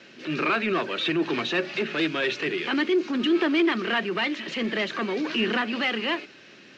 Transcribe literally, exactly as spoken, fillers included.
Ràdio Nova, cent u coma set F M estèreo. Emetent conjuntament amb Ràdio Valls, cent tres coma u i Ràdio Berga,